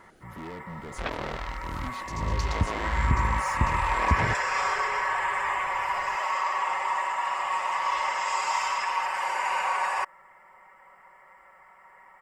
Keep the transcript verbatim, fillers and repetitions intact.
werden. Deshalb ich glaube, dass wir